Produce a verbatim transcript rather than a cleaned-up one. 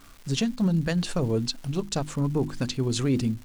The gentleman bent forward and looked up from a book that he was reading.